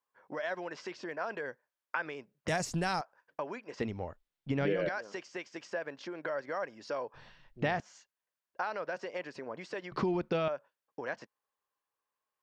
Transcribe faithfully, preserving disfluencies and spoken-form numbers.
where everyone is six three and under, I mean, that's not a weakness anymore. You know, yeah, you don't got yeah. six six, six seven shooting guards guarding you. So that's, I don't know, that's an interesting one. You said you cool with the, oh, that's a